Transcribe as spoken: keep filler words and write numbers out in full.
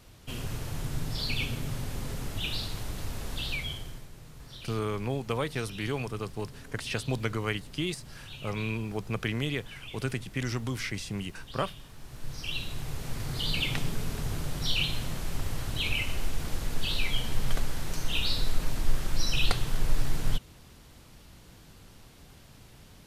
Ну, давайте разберем вот этот вот, как сейчас модно говорить, кейс, эм, вот на примере вот этой теперь уже бывшей семьи. Прав?